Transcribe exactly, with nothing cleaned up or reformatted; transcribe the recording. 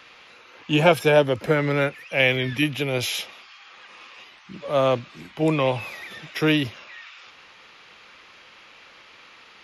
you have to have a permanent and indigenous uh, buno tree